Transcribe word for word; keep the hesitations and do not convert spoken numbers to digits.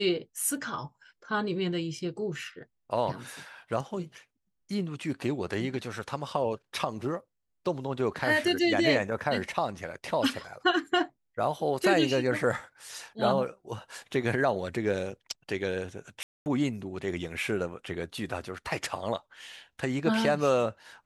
去思考它里面的一些故事。哦，然后印度剧给我的一个就是他们好唱歌，动不动就开始、哎、对对对演着演就开始唱起来跳起来了。然后再一个就是，然后我这个让我这个这个不印度这个影视的这个剧它就是太长了，它一个片子